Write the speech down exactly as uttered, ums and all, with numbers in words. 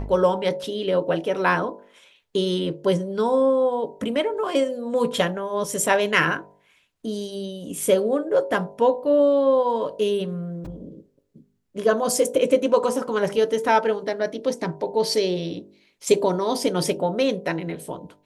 Colombia, Chile o cualquier lado, eh, pues no, primero no es mucha, no se sabe nada. Y segundo, tampoco, em, digamos, este, este tipo de cosas como las que yo te estaba preguntando a ti, pues tampoco se, se conocen o se comentan en el fondo.